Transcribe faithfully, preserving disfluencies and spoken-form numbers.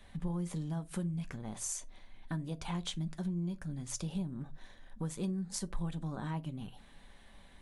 boy's love for Nicholas, and the attachment of Nicholas to him was insupportable agony.